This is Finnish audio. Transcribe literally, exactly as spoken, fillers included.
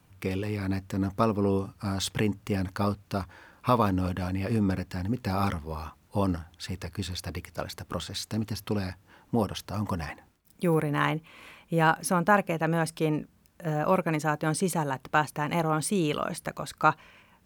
ja näiden palvelusprinttien kautta havainnoidaan ja ymmärretään, mitä arvoa on siitä kyseisestä digitaalisesta prosessista ja miten se tulee muodostaa. Onko näin? Juuri näin. Ja se on tärkeää myöskin organisaation sisällä, että päästään eroon siiloista, koska